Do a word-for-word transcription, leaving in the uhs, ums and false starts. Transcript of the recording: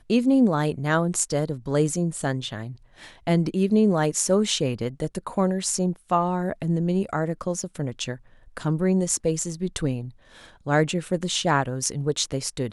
Evening light now instead of blazing sunshine, and evening light so shaded that the corners seemed far and the many articles of furniture, cumbering the spaces between, larger for the shadows in which they stood